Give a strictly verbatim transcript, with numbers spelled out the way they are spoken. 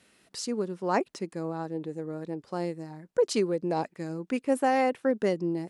She would have liked to go out into the road and play there, but she would not go because I had forbidden it.